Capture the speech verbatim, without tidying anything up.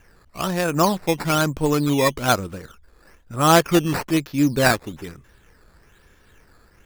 I had an awful time pulling you up out of there, and I couldn't stick you back again.